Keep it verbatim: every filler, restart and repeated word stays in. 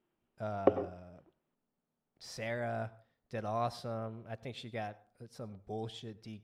Uh, Sarah did awesome. I think she got some bullshit D